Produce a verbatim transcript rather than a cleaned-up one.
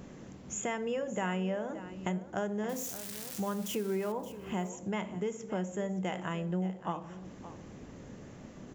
Samuel Dyer and Ernest Monteiro has met this person that I know of.